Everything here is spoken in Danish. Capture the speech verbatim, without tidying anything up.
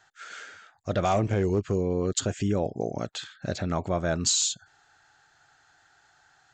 Og der var jo en periode på tre fire år, hvor at, at han nok var verdens